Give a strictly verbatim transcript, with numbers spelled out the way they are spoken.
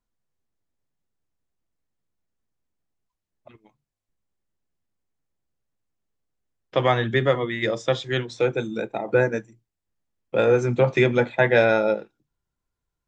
طبعا البيبة ما بيأثرش فيها المستويات التعبانة دي، فلازم تروح تجيب لك حاجة